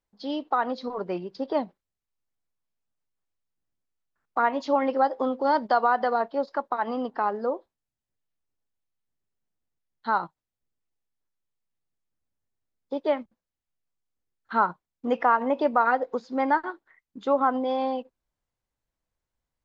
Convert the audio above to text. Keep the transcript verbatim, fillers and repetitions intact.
जी पानी छोड़ देगी, ठीक है। पानी छोड़ने के बाद उनको ना दबा दबा के उसका पानी निकाल लो। हाँ। ठीक है। हाँ। निकालने के बाद उसमें ना जो हमने